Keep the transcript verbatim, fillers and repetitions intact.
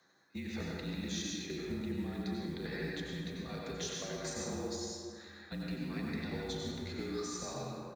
Die evangelische Kirchengemeinde unterhält mit dem Albert Schweitzer Haus ein Gemeindehaus mit Kirchsaal.